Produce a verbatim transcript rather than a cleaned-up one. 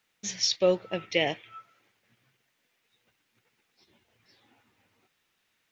spoke of death.